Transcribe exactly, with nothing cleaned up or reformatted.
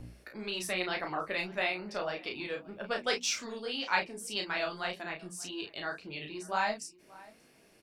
me saying like a marketing thing to like get you to, but like truly I can see in my own life and I can see in our community's lives,